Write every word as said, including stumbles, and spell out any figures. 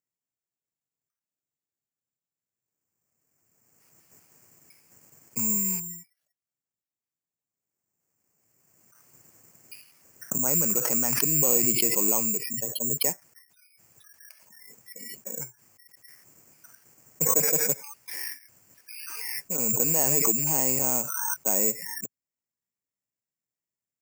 Ừm. Hông mấy mình có thể mang kính bơi đi chơi cầu lông được hông ta cho nó chắc? Ờ, tính ra thấy cũng hay ha, tại